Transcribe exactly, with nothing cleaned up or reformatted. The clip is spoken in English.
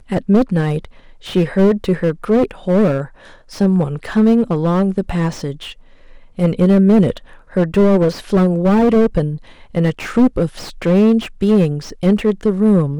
At midnight she heard to her great horror someone coming along the passage, and in a minute her door was flung wide open, and a troop of strange beings entered the room